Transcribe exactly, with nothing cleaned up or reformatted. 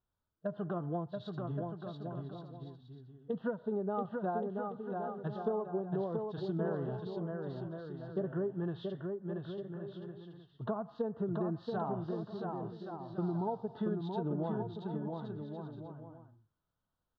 That's what God wants us to do. Interesting enough that as Philip went north to Samaria, to Samaria, he had a great ministry. He had a great ministry. God sent him then south, from the multitudes to the one, to the one.